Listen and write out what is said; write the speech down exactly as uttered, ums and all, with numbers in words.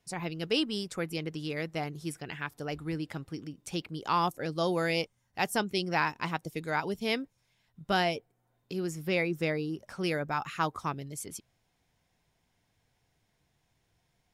start having a baby towards the end of the year, then he's going to have to like really completely take me off or lower it. That's something that I have to figure out with him. But he was very, very clear about how common this is.